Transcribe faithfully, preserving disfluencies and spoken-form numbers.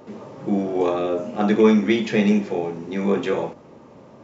who are undergoing retraining for newer job.